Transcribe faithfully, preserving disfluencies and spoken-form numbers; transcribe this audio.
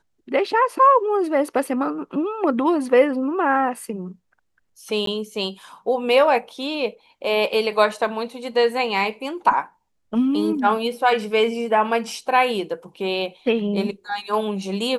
Deixar só algumas vezes por semana, uma, duas vezes no máximo. Sim, sim. O meu aqui, é, ele gosta muito de desenhar e pintar. Então, Hum, isso às vezes dá uma distraída, porque ele sim. ganhou uns livros.